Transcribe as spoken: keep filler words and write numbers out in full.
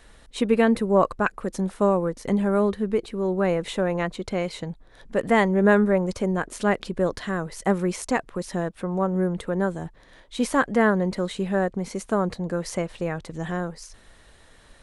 She began to walk backwards and forwards in her old habitual way of showing agitation, but then, remembering that in that slightly built house every step was heard from one room to another, she sat down until she heard Missus Thornton go safely out of the house.